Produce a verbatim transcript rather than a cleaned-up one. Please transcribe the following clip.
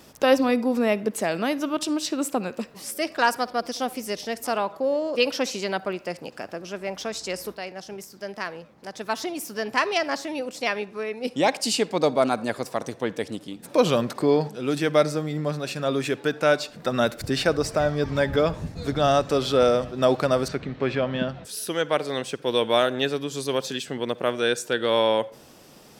To jest mój główny jakby cel. No i zobaczymy, czy się dostanę. Z tych klas matematyczno-fizycznych co roku większość idzie na Politechnikę, także większość jest tutaj naszymi studentami. Znaczy waszymi studentami, a naszymi uczniami byłymi. Jak ci się podoba na Dniach Otwartych Politechniki? W porządku. Ludzie bardzo mili, można się na luzie pytać. Tam nawet ptysia dostałem jednego. Wygląda na to, że nauka na wysokim poziomie. W sumie bardzo nam się podoba. Nie za dużo zobaczyliśmy, bo naprawdę jest tego